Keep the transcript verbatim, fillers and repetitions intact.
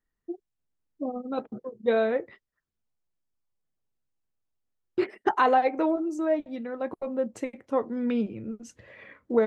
Oh, not the poor guy. I like the ones where, you know, like on the TikTok memes, where